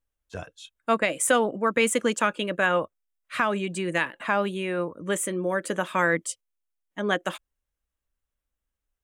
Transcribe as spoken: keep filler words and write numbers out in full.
does. Okay. So we're basically talking about how you do that, how you listen more to the heart and let the